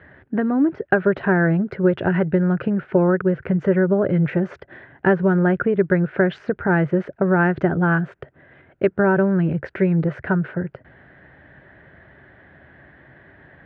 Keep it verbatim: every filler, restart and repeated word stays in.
The moment of retiring, to which I had been looking forward with considerable interest, as one likely to bring fresh surprises, arrived at last. It brought only extreme discomfort.